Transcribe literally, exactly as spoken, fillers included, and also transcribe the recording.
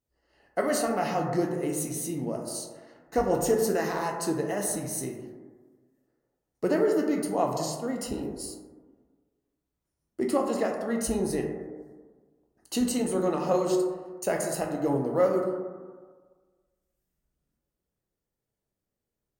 Everyone's talking about how good the A C C was. A couple of tips of the hat to the S E C. But there was the Big twelve, just three teams. Big twelve just got three teams in. Two teams were going to host. Texas had to go on the road.